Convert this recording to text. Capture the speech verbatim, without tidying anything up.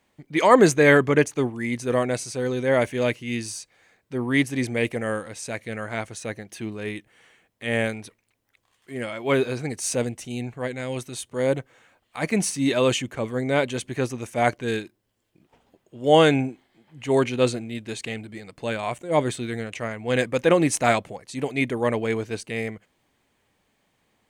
The arm is there, but it's the reads that aren't necessarily there. I feel like he's the reads that he's making are a second or half a second too late. And, you know, what, I think it's seventeen right now is the spread. I can see L S U covering that just because of the fact that, one, Georgia doesn't need this game to be in the playoff. They, obviously, they're going to try and win it, but they don't need style points. You don't need to run away with this game.